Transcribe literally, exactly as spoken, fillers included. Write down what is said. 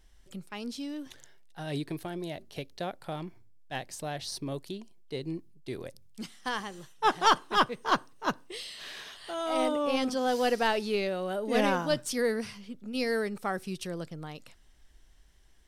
You can find you? Uh, you can find me at kick.com backslash Smokey Didn't Do It. I love that. Oh. And Angela, what about you? What yeah. are, what's your near and far future looking like?